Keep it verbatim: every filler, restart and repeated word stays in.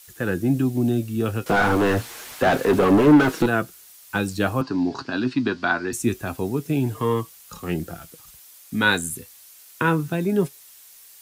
بهتر از این دو گونه گیاه قهوه در ادامه مطلب از جهات مختلفی به بررسی تفاوت اینها خواهیم پرداخت. مزه. اولین و